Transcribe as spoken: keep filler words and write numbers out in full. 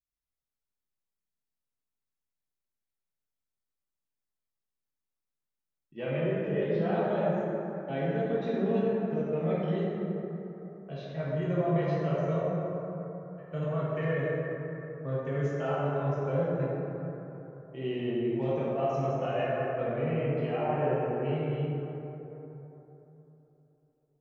Já me habituei já, mas ainda continua, né? Estamos aqui. Acho que a vida é uma meditação, tentando manter, manter o estado constante. E enquanto eu faço umas tarefas também, diárias, assim,